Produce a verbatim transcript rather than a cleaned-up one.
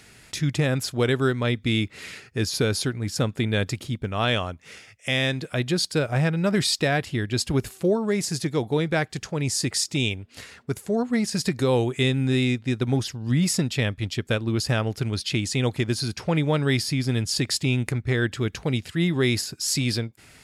two-tenths, whatever it might be, is uh, certainly something uh, to keep an eye on. And I just, uh, I had another stat here, just with four races to go, going back to twenty sixteen, with four races to go in the, the, the most recent championship that Lewis Hamilton was chasing. Okay, this is a twenty-one race season in sixteen compared to a twenty-three race season